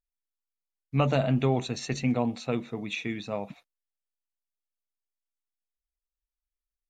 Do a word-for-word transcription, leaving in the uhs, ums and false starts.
Mother and daughter sitting on sofa with shoes off.